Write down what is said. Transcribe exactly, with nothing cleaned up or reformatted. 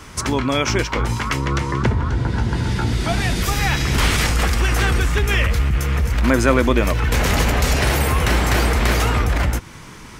з клубною шишкою. Вперед, вперед! Лицем до стіни! Ми взяли будинок.